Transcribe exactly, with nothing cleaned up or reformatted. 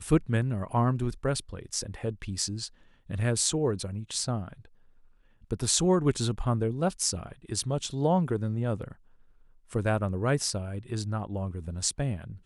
Footmen are armed with breastplates and headpieces, and have swords on each side. But the sword which is upon their left side is much longer than the other, for that on the right side is not longer than a span,